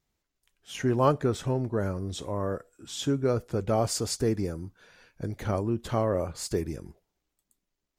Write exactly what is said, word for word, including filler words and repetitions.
Sri Lanka's home grounds are Sugathadasa Stadium and Kalutara Stadium.